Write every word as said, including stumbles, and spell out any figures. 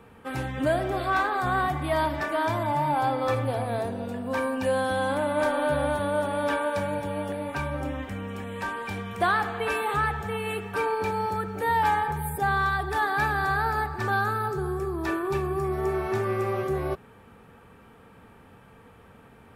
menghadiah kalongan bunga, tapi hatiku tersangat malu.